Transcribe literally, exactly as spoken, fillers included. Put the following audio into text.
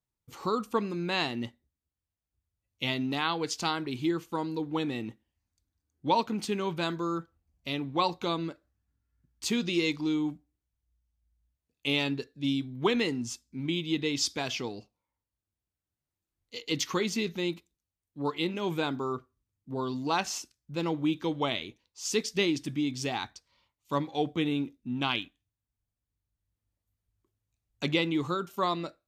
We've heard from the men, and now it's time to hear from the women. Welcome to November, and welcome to the Igloo and the Women's Media Day special. It's crazy to think we're in November. We're less than a week away, six days to be exact, from opening night. Again, you heard from